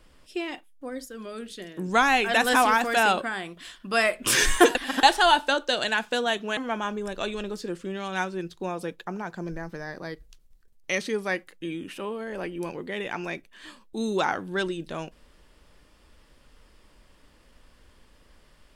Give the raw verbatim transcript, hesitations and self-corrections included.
Can't force emotion. Right. That's how I felt. Crying. But that's how I felt though. And I feel like when my mom be like, oh, you want to go to the funeral? And I was in school, I was like, I'm not coming down for that. Like, and she was like, are you sure? Like, you won't regret it? I'm like, ooh, I really don't.